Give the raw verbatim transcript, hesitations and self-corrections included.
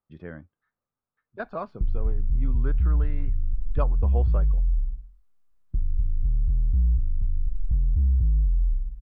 vegetarian. That's awesome. So you literally dealt with the whole cycle.